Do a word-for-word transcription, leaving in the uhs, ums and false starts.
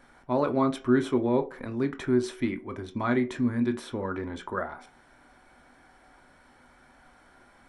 All at once Bruce awoke and leaped to his feet with his mighty two-handed sword in his grasp.